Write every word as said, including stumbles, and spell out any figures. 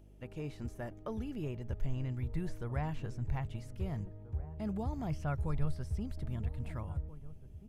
medications that alleviated the pain and reduced the rashes and patchy skin. And while my sarcoidosis seems to be under control,